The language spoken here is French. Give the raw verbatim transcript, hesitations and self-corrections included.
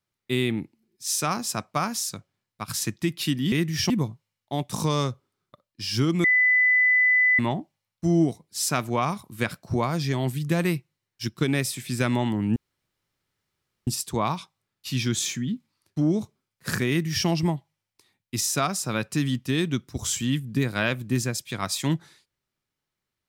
Et ça, ça passe par cet équilibre et du champ libre entre je me pour savoir vers quoi j'ai envie d'aller. Je connais suffisamment mon histoire, qui je suis, pour créer du changement. Et ça, ça va t'éviter de poursuivre des rêves, des aspirations